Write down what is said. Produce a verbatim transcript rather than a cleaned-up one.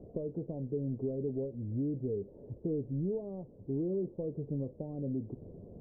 focus on being great at what you do. So if you are really focused and refined and be